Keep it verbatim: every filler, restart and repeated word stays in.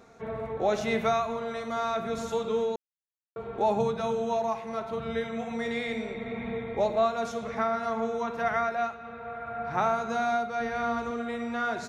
وشفاء لما في الصدور وهدى ورحمة للمؤمنين. وقال سبحانه وتعالى: هذا بيان للناس